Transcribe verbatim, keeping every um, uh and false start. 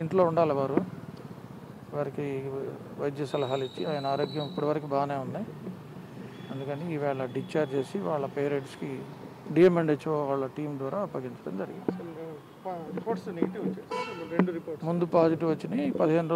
ఇంట్లో ఉండాలి వారు వారికి వైద్య సలహాలు ఇచ్చి ఆయన ఆరోగ్యం ఇప్పటివరకు బాగానే ఉంది. అందుకని ఈవేళ డిశ్చార్జ్ చేసి వాళ్ళ పేరెంట్స్కి డిఎంఎన్హెచ్ఓ వాళ్ళ టీం ద్వారా అప్పగించడం జరిగింది. రిపోర్ట్స్ నెగిటివ్ వచ్చాయి, రెండు రిపోర్ట్స్ ముందు పాజిటివ్ వచ్చినాయి. పదిహేను